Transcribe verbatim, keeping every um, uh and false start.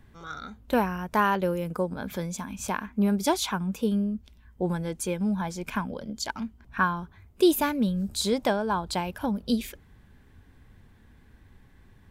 吗？对啊，大家留言跟我们分享一下，你们比较常听我们的节目还是看文章？好，第三名值得老宅控 if